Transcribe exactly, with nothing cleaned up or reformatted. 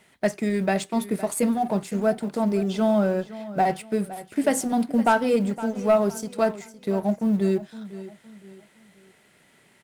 Parce que, bah, je pense que forcément quand tu vois tout le temps des gens, heu, bah, tu peux f plus facilement te comparer et du coup voir aussi toi tu te rends compte de